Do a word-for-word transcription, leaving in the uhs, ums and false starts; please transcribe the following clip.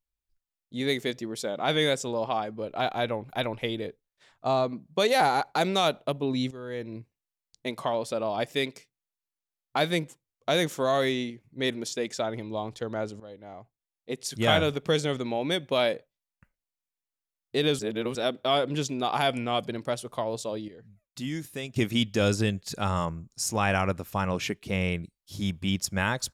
You think fifty percent? I think that's a little high, but I, I don't I don't hate it. Um, but yeah, I, I'm not a believer in in Carlos at all. I think I think I think Ferrari made a mistake signing him long term as of right now. It's yeah. kind of the prisoner of the moment, but it is it. It was. I'm just not. I have not been impressed with Carlos all year. Do you think if he doesn't um, slide out of the final chicane, he beats Max?